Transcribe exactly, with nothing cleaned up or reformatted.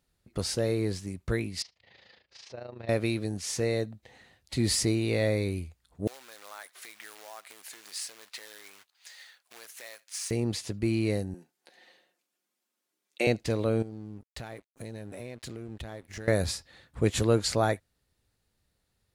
people say is the priest. Some have even said to see a woman-like figure walking through the cemetery with that seems to be an antaloom type, in an antaloom type dress, which looks like